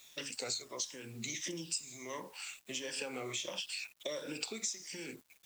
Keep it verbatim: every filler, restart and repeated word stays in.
Efficace, je pense que définitivement, je vais faire ma recherche. Euh, le truc, c'est que